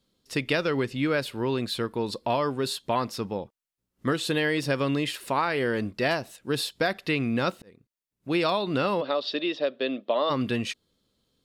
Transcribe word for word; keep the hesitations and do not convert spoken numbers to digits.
together with U S ruling circles, are responsible. Mercenaries have unleashed fire and death, respecting nothing. We all know how cities have been bombed and sh-